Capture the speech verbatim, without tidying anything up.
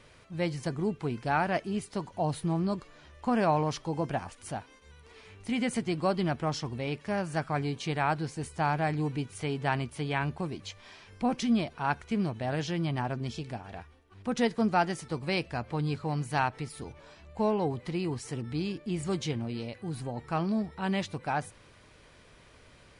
već za grupu igara istog osnovnog koreološkog obrasca. tridesetih godina prošlog veka, zahvaljujući radu sestara Ljubice i Danice Janković, počinje aktivno beleženje narodnih igara. Početkom dvadesetog veka, po njihovom zapisu, kolo u tri u Srbiji izvođeno je uz vokalnu, a nešto kasnije